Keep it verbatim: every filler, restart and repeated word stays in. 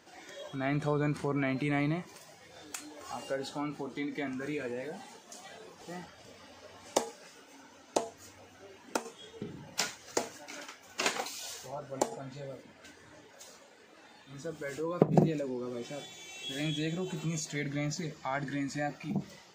Nine thousand four ninety nine है, आपका discount fourteen के अंदर ही आ जाएगा। ठीक है, बहुत बड़े पंचे, इन सब बेडों का फीस अलग होगा भाई साहब। ग्रेन्स देख रहे हो कितनी स्ट्रेट ग्रेन्स है, आठ ग्रेन्स है आपकी।